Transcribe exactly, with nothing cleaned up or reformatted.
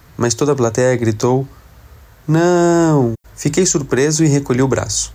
mas toda a plateia gritou: "Não!". Fiquei surpreso e recolhi o braço.